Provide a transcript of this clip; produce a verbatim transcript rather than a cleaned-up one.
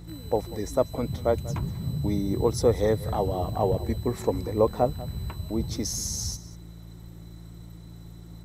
of the subcontract, we also have our, our people from the local, which is